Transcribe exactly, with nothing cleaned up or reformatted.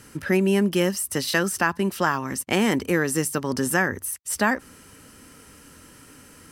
Premium gifts to show-stopping flowers and irresistible desserts. Start